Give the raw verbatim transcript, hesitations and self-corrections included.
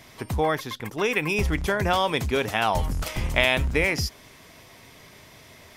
The course is complete and he's returned home in good health. And this